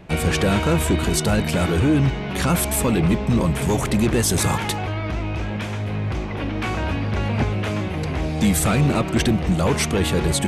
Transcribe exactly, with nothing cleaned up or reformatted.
Verstärker für kristallklare Höhen, kraftvolle Mitten und wuchtige Bässe sorgt. Die fein abgestimmten Lautsprecher des